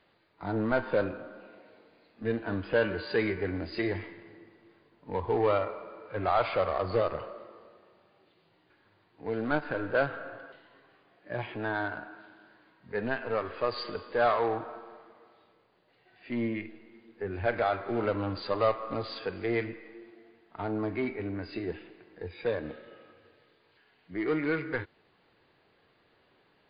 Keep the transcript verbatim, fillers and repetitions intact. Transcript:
عن مثل من أمثال السيد المسيح، وهو العشر عذارى. والمثل ده احنا بنقرأ الفصل بتاعه في الهجعة الأولى من صلاة نصف الليل عن مجيء المسيح الثاني. بيقول يشبه